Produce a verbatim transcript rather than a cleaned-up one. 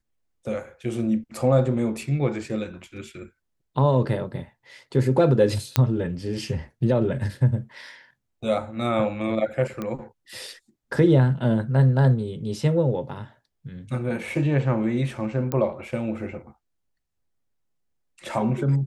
对，就是你从来就没有听过这些冷知识。哦，OK OK，就是怪不得叫冷知识，比较冷。对啊，那我们来开始喽。可以啊，嗯，那那你你先问我吧。嗯，那个世界上唯一长生不老的生物是什么？长生